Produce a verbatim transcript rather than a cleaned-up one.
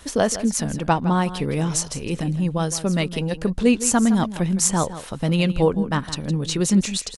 was less concerned about my curiosity than he was for making a complete summing up for himself of any important matter in which he was interested.